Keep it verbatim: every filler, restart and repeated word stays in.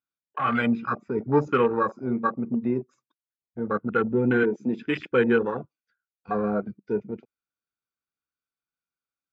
Ah Mensch, Atze, ich wusste doch, was irgendwas mit dem D, irgendwas mit der Birne ist nicht richtig bei dir war. Aber das wird